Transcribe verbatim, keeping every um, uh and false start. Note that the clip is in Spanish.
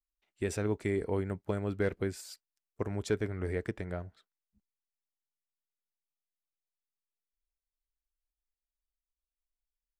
Y es algo que hoy no podemos ver, pues, por mucha tecnología que tengamos.